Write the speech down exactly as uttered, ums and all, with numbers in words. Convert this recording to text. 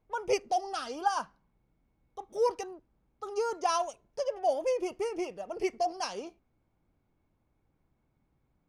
มันผิดตรงไหนล่ะก็พูดกันต้องยืดยาวก็จะมาบอกว่าพี่ผิดพี่ผิดอ่ะมันผิดตรงไหน